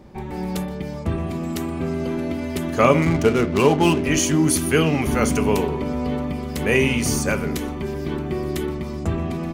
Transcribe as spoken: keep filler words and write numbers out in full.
Come to the Global Issues Film Festival, May seventh.